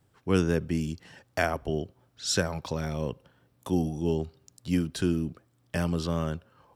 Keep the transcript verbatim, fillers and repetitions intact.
whether that be Apple, SoundCloud, Google, YouTube, Amazon,